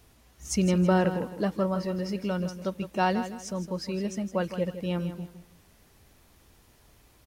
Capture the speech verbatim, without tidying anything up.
Sin embargo, la formación de ciclones tropicales son posibles en cualquier tiempo.